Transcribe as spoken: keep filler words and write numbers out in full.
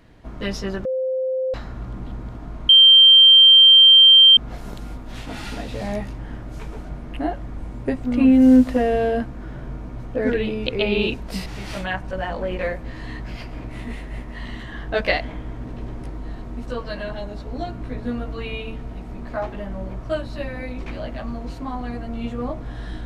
This is a measure fifteen to thirty-eight. Do some math of that later. Okay. We still don't know how this will look. Presumably, if we crop it in a little closer, you feel like I'm a little smaller than usual.